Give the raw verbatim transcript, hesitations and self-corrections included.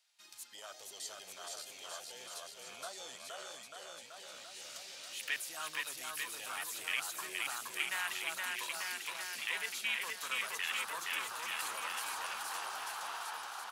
Piatok o sedemnástej špeciálnu edíciu relácie Riskuj vám prináša najväčší podporovateľ športu.